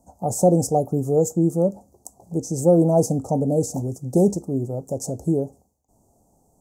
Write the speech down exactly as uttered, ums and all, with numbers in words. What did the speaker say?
are settings like reverse reverb, which is very nice in combination with gated reverb that's up here.